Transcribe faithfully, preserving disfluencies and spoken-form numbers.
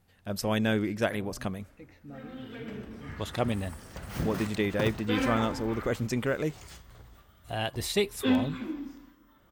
Um, so I know exactly what's coming. What's coming then? What did you do, Dave? Did you try and answer all the questions incorrectly? Uh, the sixth one